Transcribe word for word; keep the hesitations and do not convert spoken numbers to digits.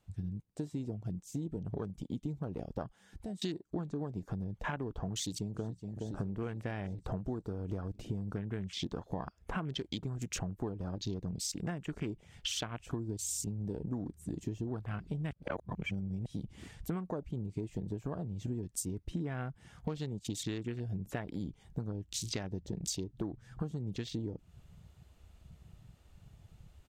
可能这是一种很基本的问题，一定会聊到。但是问这个问题，可能他如果同时间跟跟很多人在同步的聊天跟认识的话，他们就一定会去重复的聊这些东西。那你就可以杀出一个新的路子，就是问他，哎，那你聊过什么问题？这么怪癖，你可以选择说，哎，你是不是有洁癖啊？或是你其实就是很在意那个指甲的整洁度，或是你就是有。